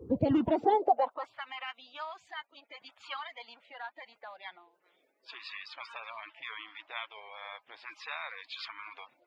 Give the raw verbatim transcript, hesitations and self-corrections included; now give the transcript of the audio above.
e che lui presenta per questa meravigliosa quinta edizione dell'Infiorata di Taurianova. Sì, sì, sono stato anch'io invitato a presenziare, ci sono venuto